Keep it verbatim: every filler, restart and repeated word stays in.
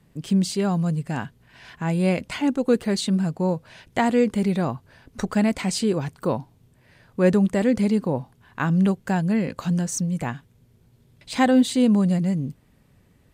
김 씨의 어머니가 아예 탈북을 결심하고 딸을 데리러 북한에 다시 왔고 외동딸을 데리고 압록강을 건넜습니다. 샤론 씨 모녀는